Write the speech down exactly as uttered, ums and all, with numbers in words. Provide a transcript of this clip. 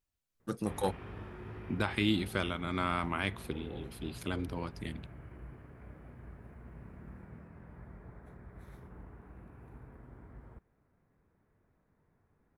بتنقاه. ده حقيقي فعلا، انا معاك في ال... في الكلام دوت يعني.